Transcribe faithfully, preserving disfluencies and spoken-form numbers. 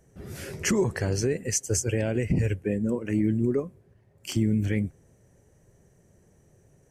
Ĉu-okaze estas reale Herbeno la junulo, kiun renkontis Marinjo?